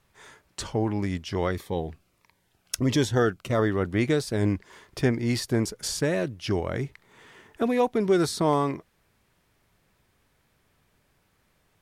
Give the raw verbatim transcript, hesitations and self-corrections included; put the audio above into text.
totally joyful. We just heard Carrie Rodriguez and Tim Easton's Sad Joy. And we opened with a song